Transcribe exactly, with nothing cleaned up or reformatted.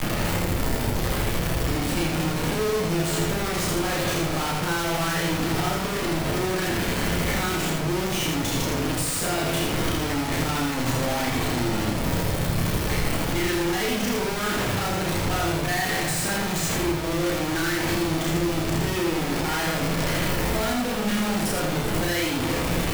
If you include the store selection by highlighting other important contributions to the subject in comments like in a major work published by the Baptist Sunday School Board in nineteen twenty-two entitled Fundamentals of the Faith,